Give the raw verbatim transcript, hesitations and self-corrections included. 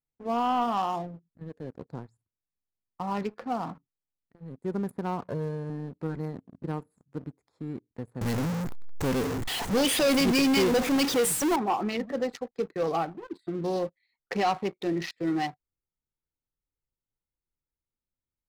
Wow. Evet, evet, o tarz. Harika. Evet, ya da mesela eee, böyle biraz da bitki de severim. Böyle Bu söylediğinin bitki. lafını kestim ama Hı hı. Amerika'da çok yapıyorlar biliyor musun? Bu kıyafet dönüştürme.